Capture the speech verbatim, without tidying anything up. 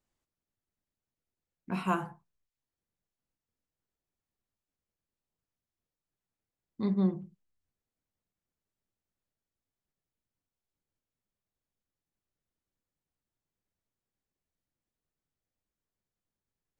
Ajá. Ujú.